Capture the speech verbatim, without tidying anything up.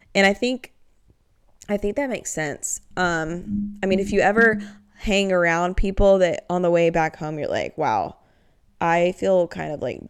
And I think, I think that makes sense. Um, I mean, if you ever hang around people that on the way back home, you're like, wow, I feel kind of like